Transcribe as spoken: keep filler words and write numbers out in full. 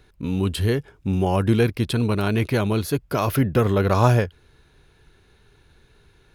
مجھے modular kitchen بنانے کے عمل سے کافی ڈر لگ رہا ہے۔